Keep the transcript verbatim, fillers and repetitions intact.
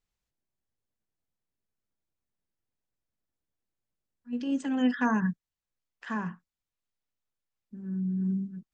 อุ๊ยดีจังเลยค่ะค่ะอืม